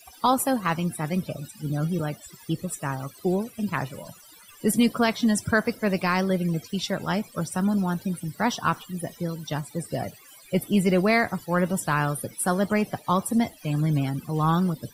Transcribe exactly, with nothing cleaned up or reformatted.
Also, having seven kids, we know he likes to keep his style cool and casual. This new collection is perfect for the guy living the t-shirt life or someone wanting some fresh options that feel just as good. It's easy to wear, affordable styles that celebrate the ultimate family man, along with the